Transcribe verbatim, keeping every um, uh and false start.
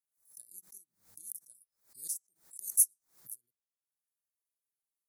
טעיתי ביג טיים, יש פה פצע.